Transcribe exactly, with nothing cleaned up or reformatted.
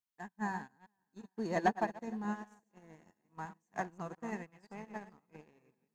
Ajá, y cuida la parte más, eh, más al norte de Venezuela, ¿no? Eh,